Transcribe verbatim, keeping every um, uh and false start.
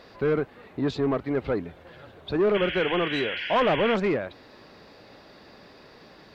Y el señor Martínez Fraile. Señor Reverter, buenos días. Hola, buenos días.